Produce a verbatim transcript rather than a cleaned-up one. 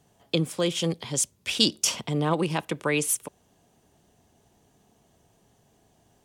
inflation has peaked, and now we have to brace for